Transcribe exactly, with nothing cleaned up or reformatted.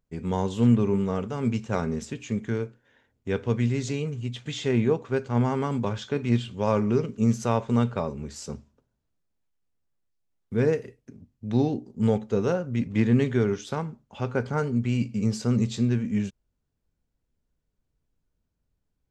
e, mazlum durumlardan bir tanesi. Çünkü yapabileceğin hiçbir şey yok ve tamamen başka bir varlığın insafına kalmışsın. Ve bu noktada bir, birini görürsem hakikaten bir insanın içinde bir